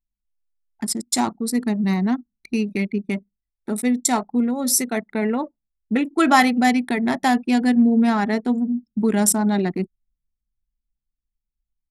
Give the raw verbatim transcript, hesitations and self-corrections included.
अच्छा, चाकू से करना है ना? ठीक है, ठीक है। तो फिर चाकू लो, उससे कट कर लो। बिल्कुल बारीक-बारीक करना ताकि अगर मुँह में आ रहा है तो वो बुरा-सा ना लगे।